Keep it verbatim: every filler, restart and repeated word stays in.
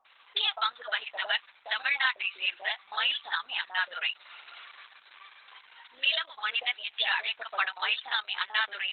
முக்கிய பங்கு வகித்தவர் தமிழ்நாட்டை சேர்ந்த மயில்சாமி அண்ணாதுரை. நிலவு மனிதன் என்று அழைக்கப்படும் மயில்சாமி அண்ணாதுரை